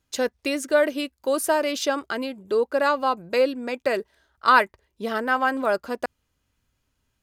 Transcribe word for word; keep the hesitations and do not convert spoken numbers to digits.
छत्तीसगड ही कोसा रेशम आनी डोकरा वा बेल मेटल आर्ट ह्या नांवान वळखता.